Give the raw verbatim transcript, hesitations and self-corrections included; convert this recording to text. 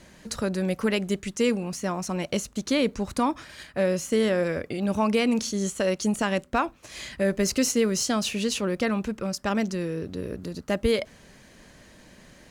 de mes collègues députés où on, s'est, on s'en est expliqué et pourtant euh, c'est euh, une rengaine qui, qui ne s'arrête pas euh, parce que c'est aussi un sujet sur lequel on peut on se permettre de, de, de, de taper.